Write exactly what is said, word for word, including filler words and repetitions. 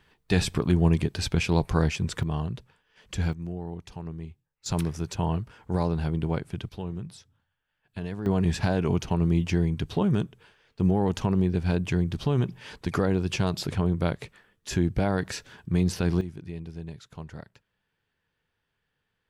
desperately want to get to Special Operations Command to have more autonomy some of the time rather than having to wait for deployments. And everyone who's had autonomy during deployment, the more autonomy they've had during deployment, the greater the chance they're coming back to barracks, means they leave at the end of their next contract.